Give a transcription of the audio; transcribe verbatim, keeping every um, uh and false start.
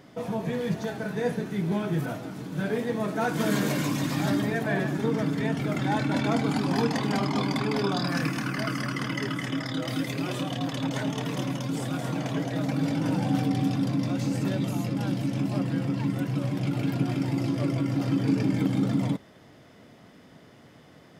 Smo bili iz četrdesetih godina, da vidimo kako je na vrijeme drugog svjetskog rata, kako su vučeni automobili u Americi.